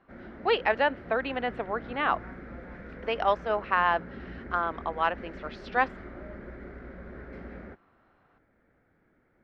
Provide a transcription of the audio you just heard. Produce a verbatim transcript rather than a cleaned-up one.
Wait, I've done thirty minutes of working out. They also have um, a lot of things for stress